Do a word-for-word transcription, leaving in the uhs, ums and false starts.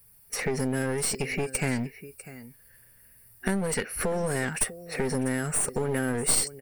through the nose if you can, and let it fall out through the mouth or nose